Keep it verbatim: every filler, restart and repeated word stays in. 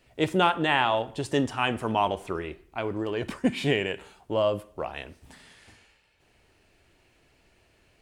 If not now, just in time for Model three. I would really appreciate it. Love, Ryan.